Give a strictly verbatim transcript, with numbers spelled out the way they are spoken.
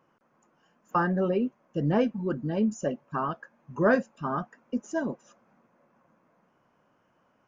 Finally, the neighborhood namesake park, Grove Park, itself.